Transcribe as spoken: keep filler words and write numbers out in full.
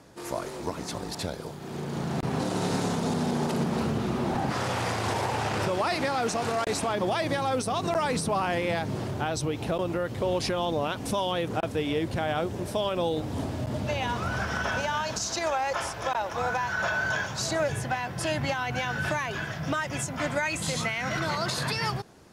Fight right on his tail. The Wave Yellow's on the raceway, the Wave Yellow's on the raceway as we come under a caution on lap five of the U K Open final. Here, behind Stewart, well, we're about, Stewart's about two behind Jan Frey. Might be some good racing now. No, Stewart.